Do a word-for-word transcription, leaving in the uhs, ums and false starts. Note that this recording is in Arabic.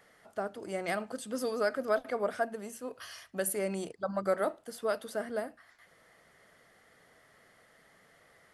بتاعته. يعني انا ما كنتش بسوق بصراحة، كنت بركب ورا حد بيسوق. بس يعني لما جربت سواقته سهلة.